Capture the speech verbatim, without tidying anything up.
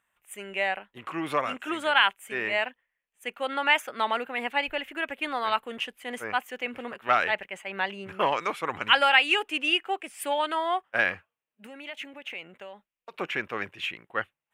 Ratzinger. Incluso Ratzinger. Incluso Ratzinger. Sì. Secondo me, so- no, ma Luca mi fai di quelle figure perché io non ho la concezione sì. spazio-tempo numerico. Vai. Sai perché sei maligno. No, non sono maligno. Allora, io ti dico che sono eh. duemilacinquecento. ottocentoventicinque.